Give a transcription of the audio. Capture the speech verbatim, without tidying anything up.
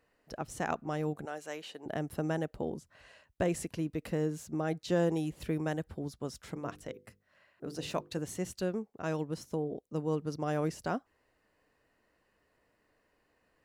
I've set up my organisation M for Menopause, basically because my journey through menopause was traumatic. It was a shock to the system. I always thought the world was my oyster.